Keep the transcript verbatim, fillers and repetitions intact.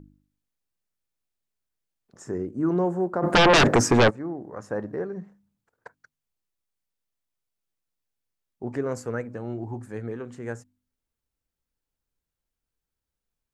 Sei. E o novo Capitão América, você já viu a série dele? O que lançou, né? Que tem um Hulk vermelho, eu não cheguei a assistir.